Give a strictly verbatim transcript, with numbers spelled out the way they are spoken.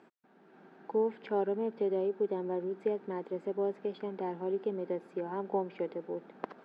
گفت چهارم ابتدایی بودم و روزی از مدرسه بازگشتم در حالی که مداد سیاهم گم شده بود.